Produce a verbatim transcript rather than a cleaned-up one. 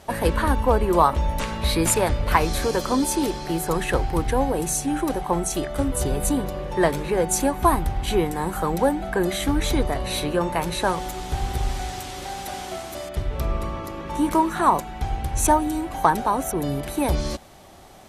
HEPA 过滤网，实现排出的空气比从手部周围吸入的空气更洁净，冷热切换，智能恒温，更舒适的使用感受。低功耗消音环保阻尼片。